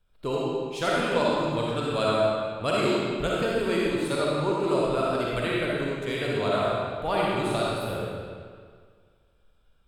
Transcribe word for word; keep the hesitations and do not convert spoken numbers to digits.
తో షటిల్ కాక్ కొట్టడం ద్వారా మరియు ప్రత్యర్థి వైపు సగం కోర్టు లోపల అది పడేటట్టు చేయడం ద్వారా పాయింట్లు సాధిస్తారు.